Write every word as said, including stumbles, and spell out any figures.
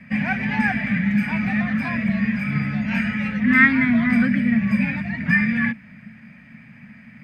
नाही नाही बघ तिकडं